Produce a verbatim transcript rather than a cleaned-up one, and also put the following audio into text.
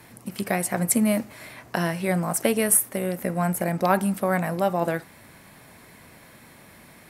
If you guys haven't seen it, uh, here in Las Vegas, they're the ones that I'm blogging for, and I love all their